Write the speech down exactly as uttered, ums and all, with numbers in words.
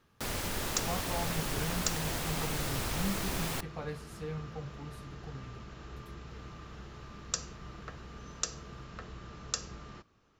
Quatro homens brancos estão caminhando juntos no que parece ser um concurso de comida.